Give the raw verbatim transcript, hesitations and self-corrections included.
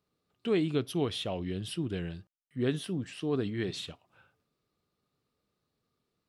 对一个做小元素的人，元素缩得越小，